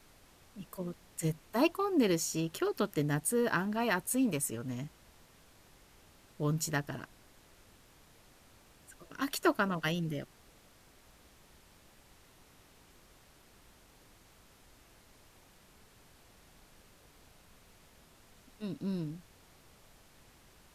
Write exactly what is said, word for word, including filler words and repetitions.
行こう。絶対混んでるし、京都って夏案外暑いんですよね。盆地だから。そう秋とかのがいいんだよ。うんうん。